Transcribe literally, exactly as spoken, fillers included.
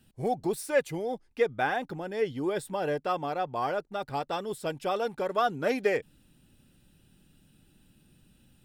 હું ગુસ્સે છું કે બેંક મને યુ.એસ.માં રહેતા મારા બાળકના ખાતાનું સંચાલન કરવા નહીં દે.